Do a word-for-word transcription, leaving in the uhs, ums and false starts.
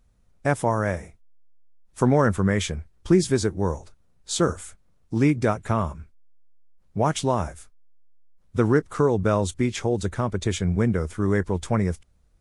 F R A. For more information, please visit world surf league dot com. Watch live. The Rip Curl Bells Beach holds a competition window through April twentieth.